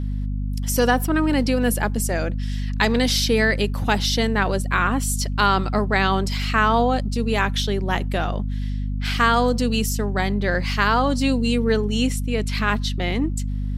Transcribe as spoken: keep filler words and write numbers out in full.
So that's what I'm going to do in this episode. I'm going to share a question that was asked um, around how do we actually let go? How do we surrender? How do we release the attachment